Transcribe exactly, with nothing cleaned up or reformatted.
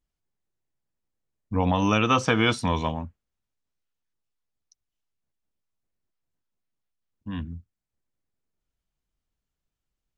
Romalıları da seviyorsun o zaman. Hı hı.